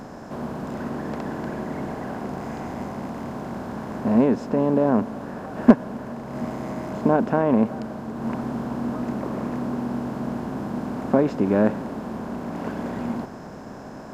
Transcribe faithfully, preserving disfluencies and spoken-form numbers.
I need to stand down. It's not tiny. Feisty guy.